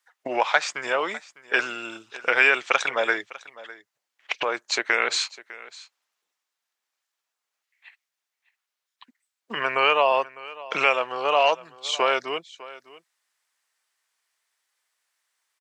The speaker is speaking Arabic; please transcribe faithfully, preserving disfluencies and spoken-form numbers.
وحشني أوي ال... هي الفراخ المقلية، فرايد تشيكن يا باشا، من غير عظم. لا لا، من غير عظم شوية دول.